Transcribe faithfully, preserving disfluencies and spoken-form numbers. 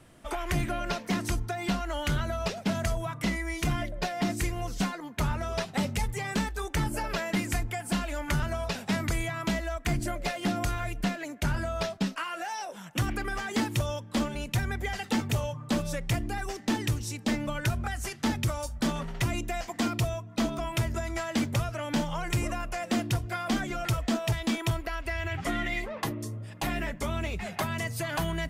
Conmigo no te asustes, yo no jalo, pero voy a acribillarte sin usar un palo. El que tiene tu casa me dicen que salió malo. Envíame el location que yo bajo y te lo instalo. Aló, no te me vayas el foco, ni te me pierdas tampoco. Sé que te gusta el dulce y tengo los besitos de coco. Ahí te poco a poco con el dueño del hipódromo. Olvídate de estos caballos locos. Ven y montate en el pony, en el pony. Pareces una